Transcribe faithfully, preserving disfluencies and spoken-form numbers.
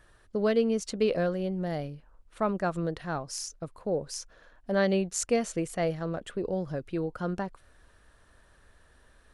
The wedding is to be early in May, from Government House, of course, and I need scarcely say how much we all hope you will come back.